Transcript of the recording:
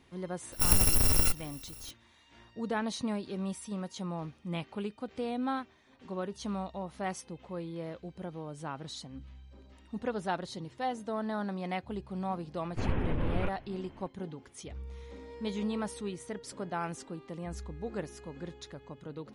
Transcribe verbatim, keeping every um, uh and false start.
Volje vas Ana Vičković-Venčić. U današnjoj emisiji imat ćemo nekoliko tema. Govorit ćemo o festu koji je upravo završen. Upravo završeni fest doneo nam je nekoliko novih domaćih premijera ili koprodukcija. Među njima su i srpsko, dansko, italijansko, bugarsko, grčka koprodukcija